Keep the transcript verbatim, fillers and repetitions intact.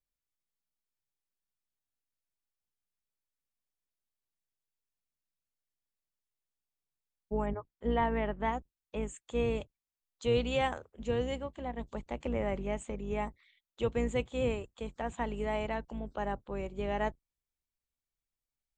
Bueno, la verdad es que yo diría, yo digo que la respuesta que le daría sería, yo pensé que, que esta salida era como para poder llegar a